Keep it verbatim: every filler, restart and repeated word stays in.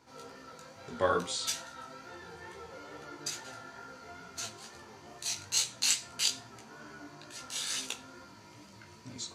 the barbs.